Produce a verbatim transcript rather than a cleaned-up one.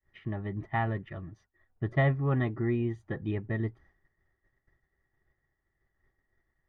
of intelligence, but everyone agrees that the ability